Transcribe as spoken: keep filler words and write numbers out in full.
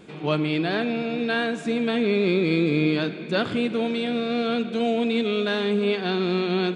ومن الناس من يتخذ من دون الله أندادا